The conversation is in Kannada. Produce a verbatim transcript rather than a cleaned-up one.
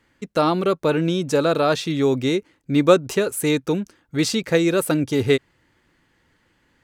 ಈ ತಾಮ್ರಪರ್ಣೀ ಜಲರಾಶಿಯೋಗೇ ನಿಬಧ್ಯ ಸೇತುಂ ವಿಶಿಖೈರಸಂಖ್ಯೈಃ।